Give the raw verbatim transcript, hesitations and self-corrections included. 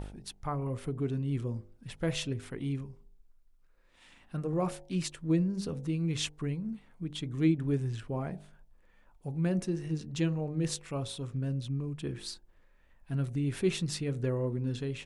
its power for good and evil, especially for evil. And the rough east winds of the English spring, which agreed with his wife, augmented his general mistrust of men's motives and of the efficiency of their organization.